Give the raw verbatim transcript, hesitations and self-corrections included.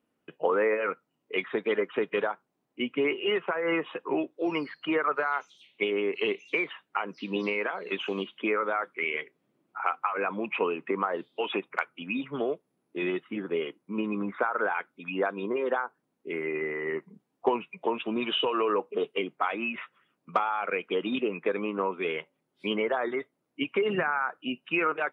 el poder, etcétera, etcétera, y que esa es una izquierda que eh, es antiminera, es una izquierda que a, habla mucho del tema del post-extractivismo, es decir, de minimizar la actividad minera, eh, cons consumir solo lo que el país va a requerir en términos de minerales, y que es la izquierda